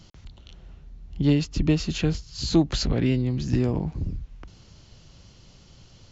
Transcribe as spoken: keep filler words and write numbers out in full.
я из тебя сейчас суп с вареньем сделал